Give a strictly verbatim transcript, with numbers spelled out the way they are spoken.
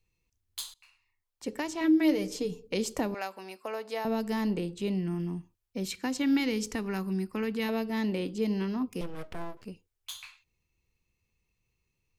Kika kya mmere ki ekitabula ku mikolo gy'Abaganda egy'ennono? Ekika ky'emmere ekitabula ku mikolo gy'Abaganda egy'ennono ge matooke.